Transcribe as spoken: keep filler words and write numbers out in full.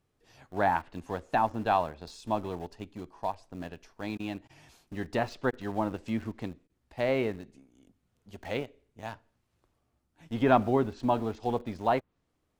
raft, and for a thousand dollars, a smuggler will take you across the Mediterranean. You're desperate. You're one of the few who can pay, and you pay it. Yeah. You get on board. The smugglers hold up these life